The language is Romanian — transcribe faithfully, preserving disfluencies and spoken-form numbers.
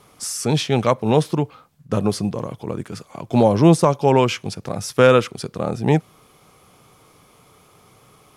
sunt și în capul nostru, dar nu sunt doar acolo. Adică cum au ajuns acolo și cum se transferă și cum se transmit.